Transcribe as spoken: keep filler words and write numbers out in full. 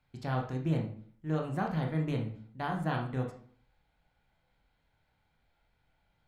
trào tới biển, lượng rác thải ven biển đã giảm được